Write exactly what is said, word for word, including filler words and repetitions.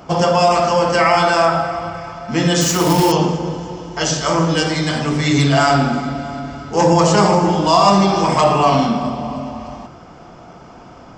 تبارك وتعالى من الشهور الشهر الذي نحن فيه الآن، وهو شهر الله المحرم.